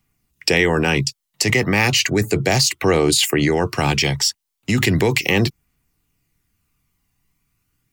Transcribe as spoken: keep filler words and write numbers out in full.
day or night, to get matched with the best pros for your projects. You can book and